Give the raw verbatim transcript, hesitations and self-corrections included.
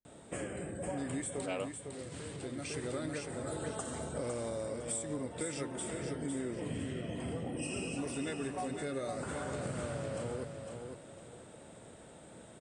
nije isto, claro. Isto, te našeg ranga, uh, sigurno težak, imaju možda najboljih pointera